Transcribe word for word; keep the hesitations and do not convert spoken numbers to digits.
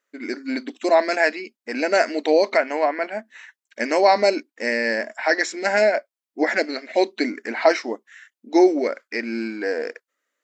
اللي الدكتور عملها دي اللي انا متوقع ان هو عملها، ان هو عمل آه حاجه اسمها واحنا بنحط الحشوه جوه